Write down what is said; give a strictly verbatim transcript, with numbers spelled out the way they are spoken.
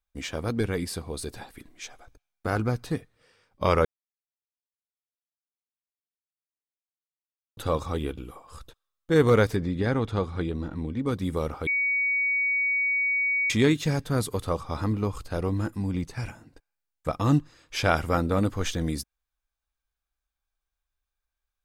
می شود به رئیس حوزه تحویل می شود. و البته آرای اتاقهای لخت. به عبارت دیگر اتاقهای معمولی با دیوارهای چیایی که حتی از اتاقها هم لخت‌تر و معمولی ترند و آن شهروندان پشت میز